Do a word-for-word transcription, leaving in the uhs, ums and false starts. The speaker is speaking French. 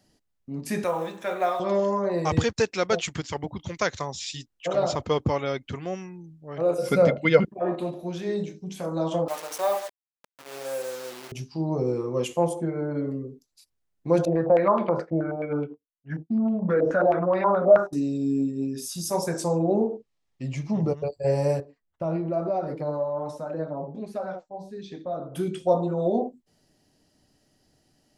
Donc, tu sais, t'as envie de faire de l'argent et. Après, peut-être là-bas, tu peux te faire beaucoup de contacts, hein. Si tu commences un Voilà, peu à parler avec tout le monde, ouais, voilà, c'est faut être ça. Tu débrouillard. peux parler de ton projet, du coup, de faire de l'argent grâce à ça. Euh, du coup, euh, ouais, je pense que moi, je dirais Thaïlande parce que du coup, bah, le salaire moyen là-bas, c'est six cents sept cents euros. Et du coup, bah, Mhm. tu arrives là-bas avec un salaire, un bon salaire français, je sais pas, deux trois mille euros.